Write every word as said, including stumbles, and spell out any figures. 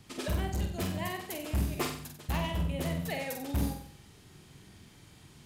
Toma chocolate para que dé feo.